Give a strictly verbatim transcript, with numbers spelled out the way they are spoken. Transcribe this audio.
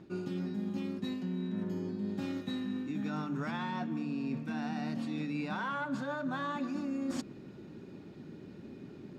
You're gonna drive me back to the arms of my youth.